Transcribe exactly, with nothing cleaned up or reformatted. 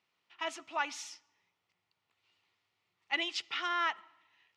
has a place. And each part